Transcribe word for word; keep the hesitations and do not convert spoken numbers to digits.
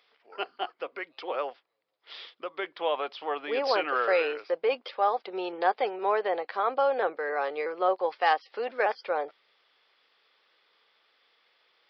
The Big twelve. The Big twelve, that's where the we incinerator is. We want the phrase, the Big twelve, to mean nothing more than a combo number on your local fast food restaurant.